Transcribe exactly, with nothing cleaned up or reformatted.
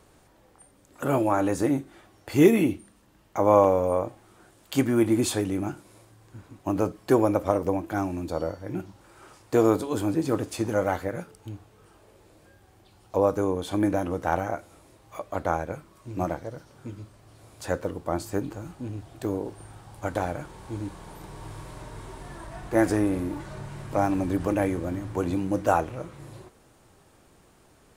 र उहाँले चाहिँ फेरि अब केपी ओलीकै शैलीमा अन्त त्योभन्दा फरक त उहाँ कहाँ हुनुहुन्छ र होइन त्यो उसमा चाहिँ एउटा छिद्र राखेर अब त्यो संविधानको धारा हटाएर नराखेर छयत्तरको पाँच थियो नि त त्यो हटाएर त्यहाँ चाहिँ प्रधानमन्त्री बनाइयो भने भोलि चाहिँ मुद्दा हालेर